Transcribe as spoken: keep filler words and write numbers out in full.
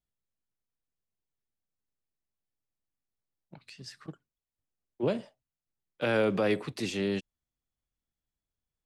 Ok, c'est cool. Ouais. Euh, bah écoute, j'ai